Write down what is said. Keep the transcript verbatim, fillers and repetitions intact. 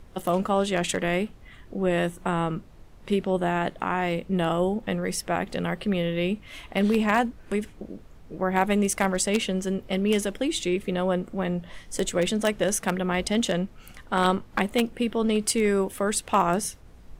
phone calls yesterday with um, people that I know and respect in our community, and we had we've we're having these conversations, and, and me as a police chief, you know, when when situations like this come to my attention, um, I think people need to first pause